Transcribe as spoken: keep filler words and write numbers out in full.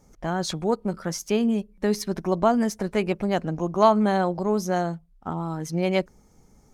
да, животных, растений. То есть вот глобальная стратегия, понятно, главная угроза а, изменения